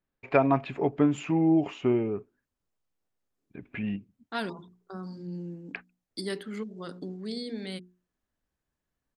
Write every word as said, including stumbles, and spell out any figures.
alternative open source, euh, et puis, Alors, euh, il y a toujours euh, oui, mais